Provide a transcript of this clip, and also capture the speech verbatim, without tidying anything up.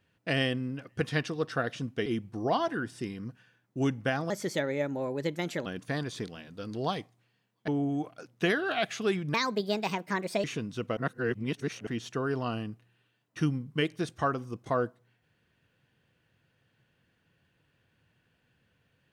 And potential attractions, a broader theme would balance this area more with Adventureland, Fantasyland, and the like. So they're actually now begin to have conversations about the storyline to make this part of the park